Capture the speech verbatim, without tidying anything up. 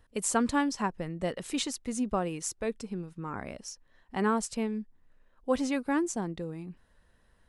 It sometimes happened that officious busybodies spoke to him of Marius, and asked him, "What is your grandson doing?"